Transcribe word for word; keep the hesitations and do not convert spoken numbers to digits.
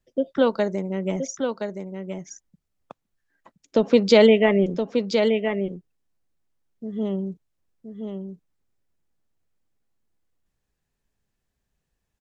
तो स्लो कर देने का गैस, स्लो कर देने का गैस। तो फिर जलेगा नहीं, तो फिर जलेगा नहीं। हम्म। हम्म।